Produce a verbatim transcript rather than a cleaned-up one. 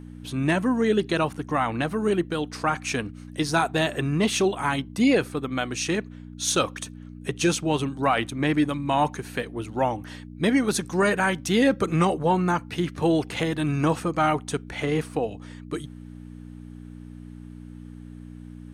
never really get off the ground, never really build traction, is that their initial idea for the membership sucked. It just wasn't right. Maybe the market fit was wrong. Maybe it was a great idea, but not one that people cared enough about to pay for. But